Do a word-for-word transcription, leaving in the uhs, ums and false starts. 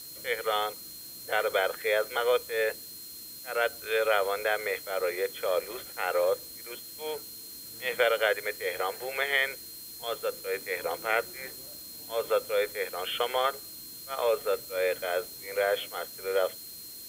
تهران در برخی از مقاطع تردد روان در محورهای چالوس، هرات، پیروزکوه، محور قدیم تهران بومهن، آزادراه تهران پردیس، آزادراه تهران شمال و آزادراه قزوین رشت مسیر رفت